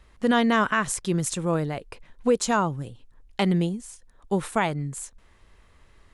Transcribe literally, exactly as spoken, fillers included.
Then I now ask you, Mister Roylake, which are we? Enemies or friends?